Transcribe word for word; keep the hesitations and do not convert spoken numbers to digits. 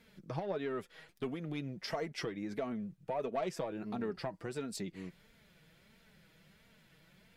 the whole idea of the win-win trade treaty is going by the wayside in, mm. under a Trump presidency. Mm.